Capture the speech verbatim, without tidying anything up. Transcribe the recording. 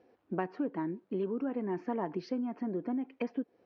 Batzuetan, liburuaren azala diseinatzen dutenek ez dute